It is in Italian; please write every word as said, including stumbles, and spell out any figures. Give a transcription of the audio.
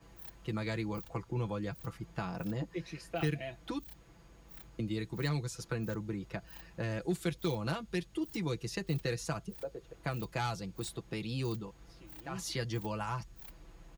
che magari qualcuno voglia approfittarne. E ci sta, per eh. tutti. Quindi recuperiamo questa splendida rubrica. Eh, offertona per tutti voi che siete interessati e state cercando casa in questo periodo, sì. tassi agevolati,